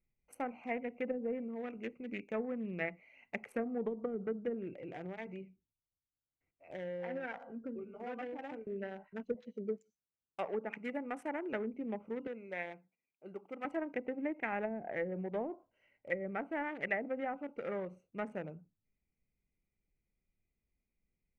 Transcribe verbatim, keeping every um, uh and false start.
بيحصل حاجة كده زي إن هو الجسم بيكوّن أجسام مضادة ضد ال الأنواع دي. آآ أيوه ممكن وإن هو الموضوع ده مثلًا يحصل حاجات وحشة في الجسم. آه، وتحديدًا مثلًا لو أنتِ المفروض ال الدكتور مثلًا كاتب لِك على آآ مضاد، آآ مثلًا العلبة دي عشرة أقراص مثلًا.